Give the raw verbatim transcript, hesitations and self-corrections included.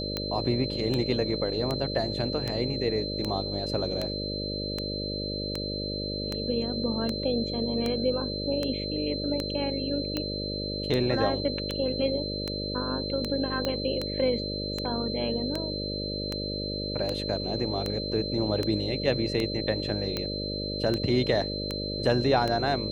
अभी भी खेलने के लगे पड़े है, मतलब टेंशन तो है ही नहीं तेरे दिमाग में, ऐसा लग रहा है। नहीं भैया, बहुत टेंशन है मेरे दिमाग में, इसीलिए तो मैं कह रही हूँ कि खेलने थोड़ा जाऊं। ऐसे खेलने जा। हाँ तो दिमाग ऐसे फ्रेश सा हो जाएगा ना। फ्रेश करना है दिमाग, अब तो इतनी उम्र भी नहीं है कि अभी से इतनी टेंशन ले रही है। चल ठीक है, जल्दी आ जाना है।